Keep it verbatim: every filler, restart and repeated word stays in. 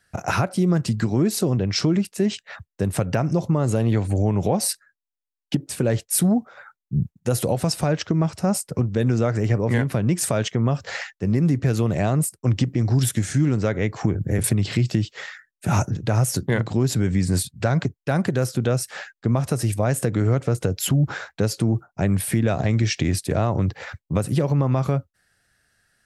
Hat jemand die Größe und entschuldigt sich, denn verdammt nochmal, sei nicht auf dem hohen Ross, gibt vielleicht zu, dass du auch was falsch gemacht hast. Und wenn du sagst, ey, ich habe auf ja. jeden Fall nichts falsch gemacht, dann nimm die Person ernst und gib ihr ein gutes Gefühl und sag, ey, cool, ey, finde ich richtig, da, da hast du ja. eine Größe bewiesen. Danke, danke, dass du das gemacht hast. Ich weiß, da gehört was dazu, dass du einen Fehler eingestehst, ja. Und was ich auch immer mache,